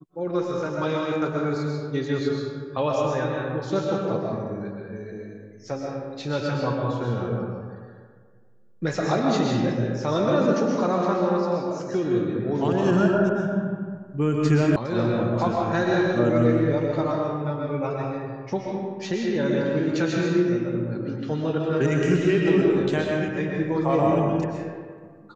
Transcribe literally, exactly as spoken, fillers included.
Oradasın sen mayoya takılıyorsun, geziyorsun. Havasını yani. Atmosfer çok tatlıydı. Ee, insanın içini açan bir atmosfer vardı. Mesela aynı şekilde San Andreas'da çok karamsar havası var. Sıkıyor beni. O Aynen. Böyle tren Aynen yani. Tam her yer böyle yarı karanlıktan böyle hani çok şey yani böyle iç açıcı değil. Bir tonları falan. renkli değil de kendini Renkli bir oyun değil. karanlık